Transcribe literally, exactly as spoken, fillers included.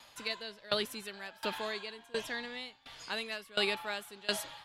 to get those early season reps before we get into the tournament. I think that was really good for us, and just